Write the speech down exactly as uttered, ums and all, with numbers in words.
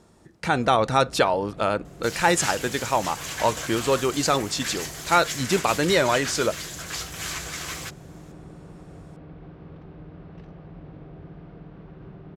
看到他缴呃呃开采的这个号码哦，比如说就一三五七九，他已经把它念完一次了。